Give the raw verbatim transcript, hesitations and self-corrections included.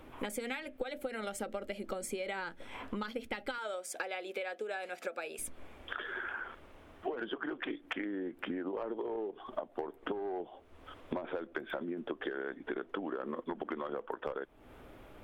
nacional, ¿cuáles fueron los aportes que considera más destacados a la literatura de nuestro país? Bueno, yo creo que, que, que Eduardo aportó más al pensamiento que a la literatura, no, no porque no haya aportado